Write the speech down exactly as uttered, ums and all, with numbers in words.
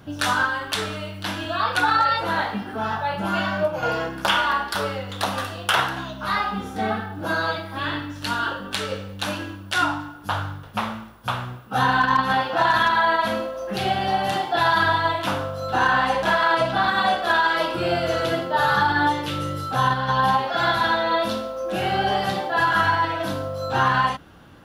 One, two, three, right, right, right, right, together, one, two, three, I can step my feet, one, two, three, go. Bye, bye, goodbye, bye, bye, bye, bye, goodbye, bye, bye, goodbye, bye.